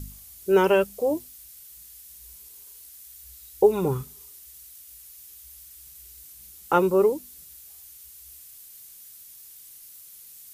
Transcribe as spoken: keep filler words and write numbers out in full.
на ръку uma amburu